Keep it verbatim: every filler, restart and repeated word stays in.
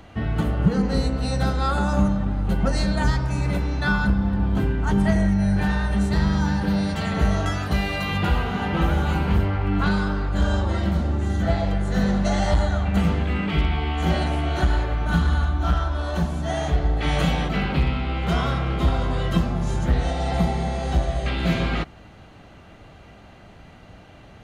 We'll make it alone, whether you like it or not. I'll turn around and shout it out. I'm going straight to hell, just like my mama said. I'm going straight.